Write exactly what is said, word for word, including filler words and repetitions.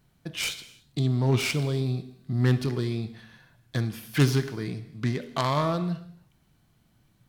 emotionally, mentally, and physically beyond